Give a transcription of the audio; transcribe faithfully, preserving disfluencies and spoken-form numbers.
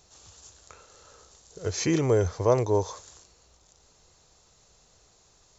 фильмы ван гог